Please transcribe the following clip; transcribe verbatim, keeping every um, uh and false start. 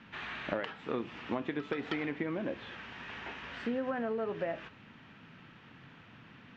All right, so I want you to say see you in a few minutes. See you in a little bit.